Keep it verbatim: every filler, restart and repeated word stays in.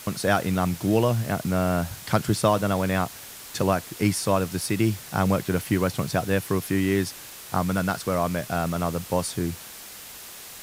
Once out in um, Gawler, out in the countryside. Then I went out to like east side of the city and worked at a few restaurants out there for a few years. Um, and then that's where I met um, another boss who